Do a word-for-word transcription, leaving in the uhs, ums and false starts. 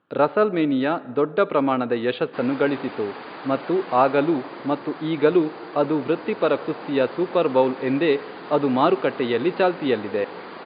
WrestleMania ದೊಡ್ಡ ಪ್ರಮಾಣದ ಯಶಸ್ಸನ್ನು ಗಳಿಸಿತು ಮತ್ತು ಆಗಲೂ ಮತ್ತು ಈಗಲೂ ಅದು ವೃತ್ತಿಪರ ಕುಸ್ತಿಯ ಸೂಪರ್ ಬೌಲ್ ಎಂದೇ ಅದು ಮಾರುಕಟ್ಟೆಯಲ್ಲಿ ಚಾಲ್ತಿಯಲ್ಲಿದೆ.